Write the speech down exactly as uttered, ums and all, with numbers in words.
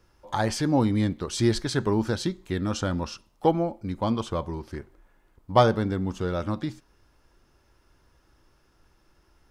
a ese movimiento, si es que se produce así, que no sabemos cómo ni cuándo se va a producir. Va a depender mucho de las noticias.